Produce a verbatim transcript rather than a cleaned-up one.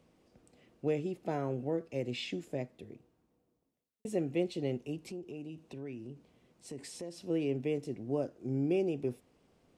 where he found work at a shoe factory. His invention in eighteen eighty-three successfully invented what many before